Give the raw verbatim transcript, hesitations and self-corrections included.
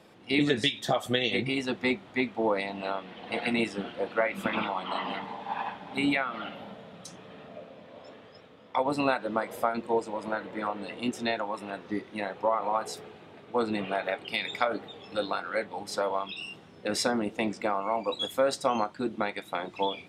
he he's was, a big, tough man. He's a big, big boy, and um, and he's a, a great friend of mine. And he, um, I wasn't allowed to make phone calls. I wasn't allowed to be on the internet. I wasn't allowed to do, you know, bright lights. I wasn't even allowed to have a can of Coke, let alone a Red Bull. So um, there were so many things going wrong. But the first time I could make a phone call,